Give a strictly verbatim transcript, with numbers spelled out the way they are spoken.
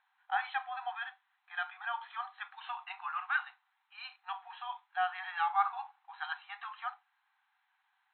Ahí ya podemos ver que la primera opción se puso en color verde y nos puso la de abajo, o sea, la siguiente opción,